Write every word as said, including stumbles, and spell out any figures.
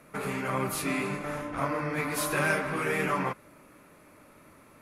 I'ma make it stack, put it on my